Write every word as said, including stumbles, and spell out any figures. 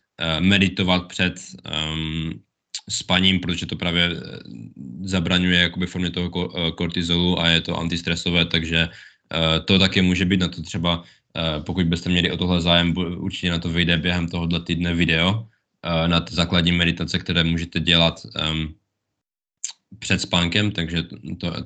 meditovat před um, spaním, protože to právě zabraňuje jakoby formě toho kortizolu a je to antistresové, takže uh, to taky může být na to třeba, uh, pokud byste měli o tohle zájem, určitě na to vyjde během tohohle týdne video uh, na základní meditace, které můžete dělat um, před spánkem, takže to,